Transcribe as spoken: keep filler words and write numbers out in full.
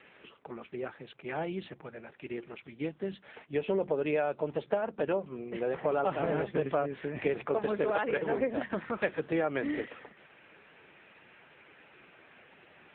con los viajes que hay, se pueden adquirir los billetes. Yo solo podría contestar, pero le dejo al alcalde Estefa sí, sí, sí. que conteste la pregunta. Efectivamente.